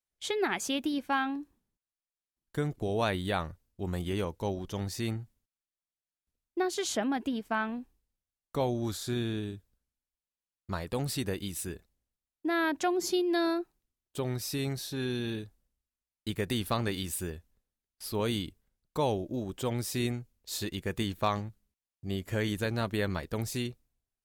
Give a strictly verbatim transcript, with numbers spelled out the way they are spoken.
是哪些地方？跟国外一样，我们也有购物中心。那是什么地方？购物是买东西的意思。那中心呢？中心是一个地方的意思，所以购物中心是一个地方，你可以在那边买东西。